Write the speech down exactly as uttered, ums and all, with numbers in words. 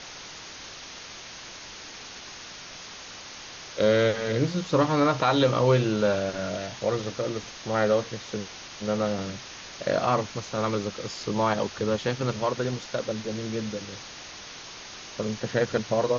آه، نفسي بصراحة إن أنا أتعلم أول آه، حوار الذكاء الاصطناعي دوت نفسي إن أنا آه، أعرف مثلا أعمل الذكاء الصناعي أو كده. شايف إن الحوار ده ليه مستقبل جميل جدا يعني. طب أنت شايف الحوار ده